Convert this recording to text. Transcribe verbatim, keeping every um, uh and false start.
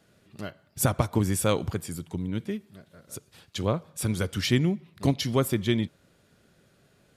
Ouais. Ça n'a pas causé ça auprès de ces autres communautés. Ouais, ouais, ouais. Ça, tu vois, ça nous a touché, nous. Quand tu vois cette jeune